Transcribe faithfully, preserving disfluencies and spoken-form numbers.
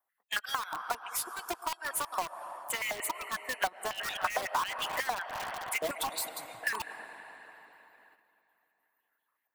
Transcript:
막 익숙한 척 하면서 이제 성희 같은 남자를 아니까 이제 그